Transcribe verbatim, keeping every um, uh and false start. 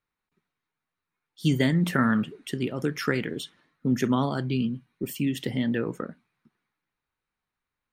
He then turned to the other traitors whom Jamal ad-Din refused to hand over.